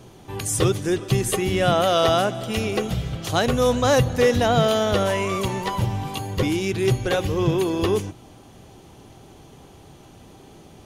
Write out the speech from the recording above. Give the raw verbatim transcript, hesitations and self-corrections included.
सुध तिसिया की हनुमत लाए पीर प्रभु